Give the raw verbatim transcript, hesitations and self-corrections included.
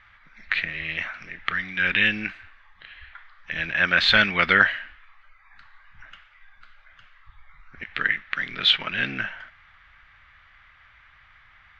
Okay, let me bring that in. And M S N weather. Let me bring, bring this one in.